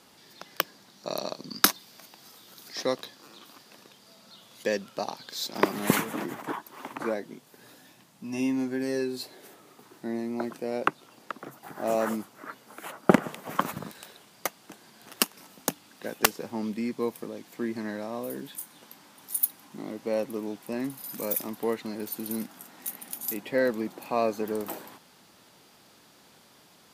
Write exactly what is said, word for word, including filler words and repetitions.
um, truck bed box. I don't know what the exact name of it is or anything like that. Um, got this at Home Depot for like three hundred dollars. Not a bad little thing, but unfortunately this isn't a terribly positive